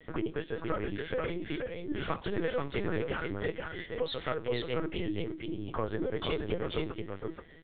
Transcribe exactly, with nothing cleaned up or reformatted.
Quindi queste storie differenti, il fatto di aver fatto le gambe, posso farvi esempi di cose recenti,